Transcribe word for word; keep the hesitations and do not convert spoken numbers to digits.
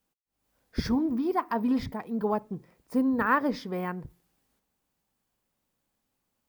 Schon wieder a Wilschka in Garten, zen Narisch werden.